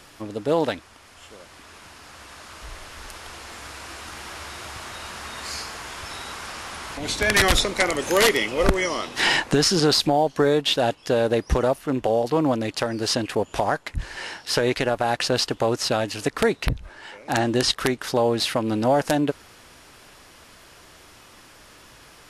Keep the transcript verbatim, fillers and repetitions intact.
of the building. Sure. We're standing on some kind of a grating. What are we on? This is a small bridge that uh, they put up in Baldwin when they turned this into a park, so you could have access to both sides of the creek. Okay. And this creek flows from the north end of